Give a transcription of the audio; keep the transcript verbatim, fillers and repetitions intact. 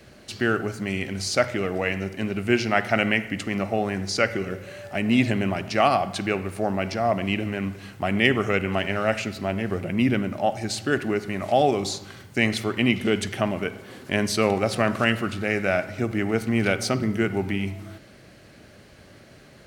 Spirit with me in a secular way, in the, in the division I kind of make between the holy and the secular. I need him in my job to be able to perform my job. I need him in my neighborhood, in my interactions with my neighborhood. I need him in all, his Spirit with me in all those things for any good to come of it. And so that's why I'm praying for today, that he'll be with me, that something good will be